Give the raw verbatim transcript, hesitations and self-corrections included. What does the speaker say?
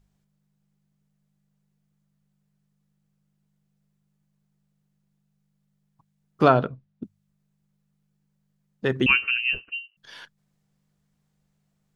Claro, te pillo.